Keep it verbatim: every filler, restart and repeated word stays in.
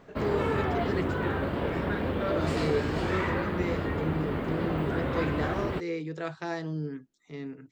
De un momento aislado donde yo trabajaba en un, en,